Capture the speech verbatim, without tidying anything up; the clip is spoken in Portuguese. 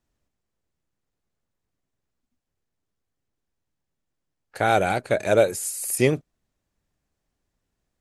Caraca, era cinco.